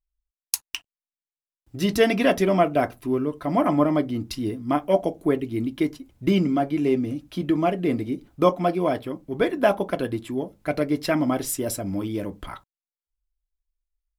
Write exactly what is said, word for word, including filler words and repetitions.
Ji te nigi ratiro mar dak thuolo kamoro amora ma gintie ma ok okwedgi nikech din ma gileme, kido mar dendgi, dhok ma giwacho, obed dhako kata dichwo, kata gi chama mar siasa moyiero pako.